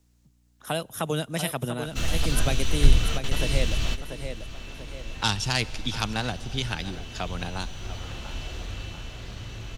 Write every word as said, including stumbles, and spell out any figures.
เขาเรียกคาโบนาไม่ใช่คาโบนาไม่กินสปาเกตตี้สปาเกตตี้เทศเลยมะเขือเทศเลยอ่าใช่อีกคำนั้นแหละที่พี่หาอยู่คาโบนาร่า